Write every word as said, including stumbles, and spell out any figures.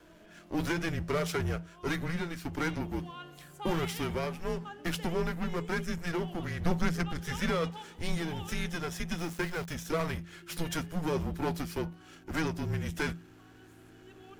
Одредени прашања регулирани со предлогот. Она што е важно е што во него има прецизни рокови и доколе се прецизираат ингеренциите на сите засегнати страни што учествуваат во процесот, велат од министерството.